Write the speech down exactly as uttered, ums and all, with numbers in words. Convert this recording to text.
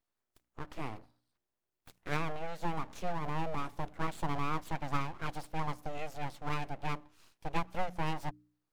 Okay. I'm using a Q and A method, question and answer, because I, I just feel it's the easiest way to get to get through things.